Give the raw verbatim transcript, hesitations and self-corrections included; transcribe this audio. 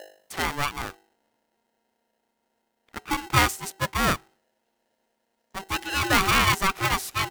time right now. I couldn't pass this book up. I'm thinking in my head as I kind of